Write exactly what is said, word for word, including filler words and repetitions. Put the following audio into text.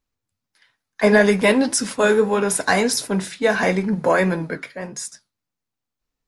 Einer Legende zufolge wurde es einst von vier heiligen Bäumen begrenzt.